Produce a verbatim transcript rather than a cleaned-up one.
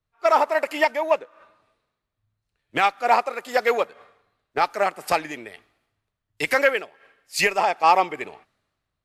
අක්කර හතරට කීයක් ගෙව්වද? මේ අක්කර හතරට කීයක් ගෙව්වද? මේ අක්කර හතරට සල්ලි දෙන්නේ නැහැ. එකඟ වෙනවා. සියයට දහයක් ආරම්භ දෙනවා.